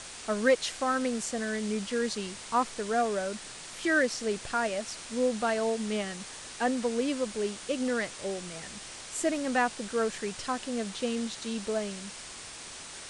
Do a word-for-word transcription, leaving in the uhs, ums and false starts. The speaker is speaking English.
a rich farming center in New Jersey, off the railroad, furiously pious, ruled by old men, unbelievably ignorant old men, sitting about the grocery talking of James G. Blaine.